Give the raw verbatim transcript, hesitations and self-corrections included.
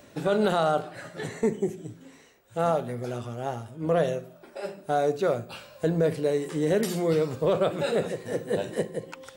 في النهار هاولي في الاخر ها مريض ها شوف الماكله يهرقموا يا بورا